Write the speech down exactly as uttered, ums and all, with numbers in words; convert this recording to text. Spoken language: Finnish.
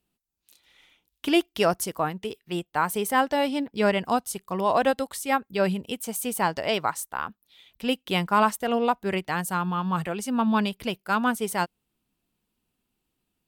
Klikkiotsikointi viittaa sisältöihin, joiden otsikko luo odotuksia, joihin itse sisältö ei vastaa. Klikkien kalastelulla pyritään saamaan mahdollisimman moni klikkaamaan sisältöä.